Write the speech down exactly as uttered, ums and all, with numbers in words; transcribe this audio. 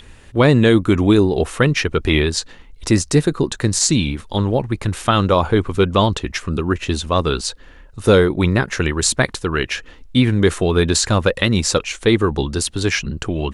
Where no goodwill or friendship appears, it is difficult to conceive on what we can found our hope of advantage from the riches of others, though we naturally respect the rich even before they discover any such favourable disposition towards